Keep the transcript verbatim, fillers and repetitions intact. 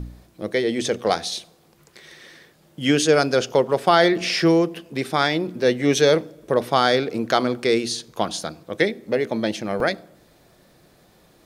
okay, a user class. User underscore profile should define the user profile in camel case constant, okay? Very conventional, right?